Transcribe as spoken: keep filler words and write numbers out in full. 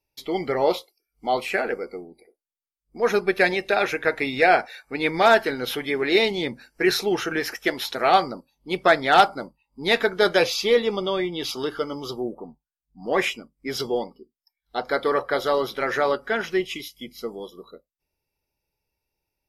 Хвостун, Дрозд молчали в это утро. Может быть, они так же, как и я, внимательно, с удивлением прислушивались к тем странным, непонятным, некогда доселе мною неслыханным звукам, мощным и звонким, от которых, казалось, дрожала каждая частица воздуха.